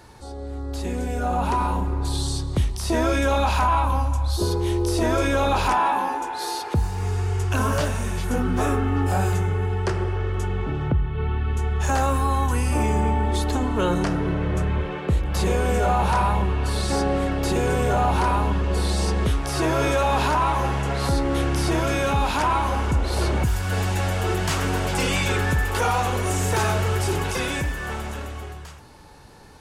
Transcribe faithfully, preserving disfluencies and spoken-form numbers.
To your house, to your house, to your house. I remember how we used to run. To your house, to your house, to your house, to your house. Deep goes out to deep.